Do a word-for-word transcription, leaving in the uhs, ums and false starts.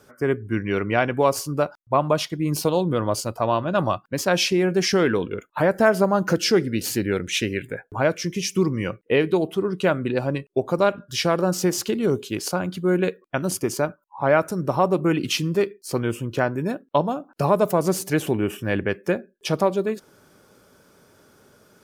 karaktere bürünüyorum. Yani bu aslında bambaşka bir insan olmuyorum aslında tamamen ama mesela şehirde şöyle oluyor. Hayat her zaman kaçıyor gibi hissediyorum şehirde. Hayat çünkü hiç durmuyor. Evde otururken bile hani o kadar dışarıdan ses geliyor ki sanki böyle ya nasıl desem hayatın daha da böyle içinde sanıyorsun kendini ama daha da fazla stres oluyorsun elbette. Çatalca'dayız.